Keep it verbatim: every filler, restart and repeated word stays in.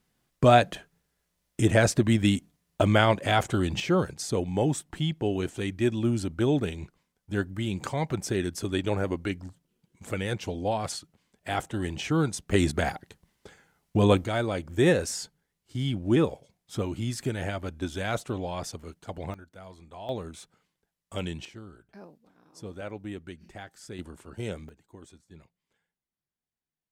but it has to be the amount after insurance. So most people, if they did lose a building, they're being compensated so they don't have a big financial loss after insurance pays back. Well, a guy like this, he will. So he's going to have a disaster loss of a couple hundred thousand dollars uninsured. Oh, wow. So that'll be a big tax saver for him. But, of course, it's, you know,